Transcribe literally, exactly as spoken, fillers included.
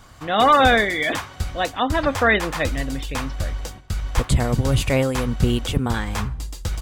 No! Like, I'll have a frozen Coke, no, the machine's broken. The terrible Australian B. Jermaine.